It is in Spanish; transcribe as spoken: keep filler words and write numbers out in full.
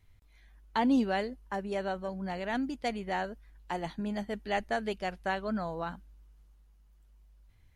Aníbal había dado una gran vitalidad a las minas de plata de Cartago Nova.